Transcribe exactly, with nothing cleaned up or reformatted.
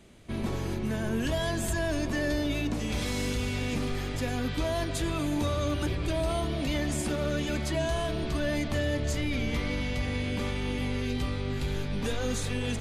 那蓝色的雨滴浇灌出我们童年所有珍贵的记忆，都是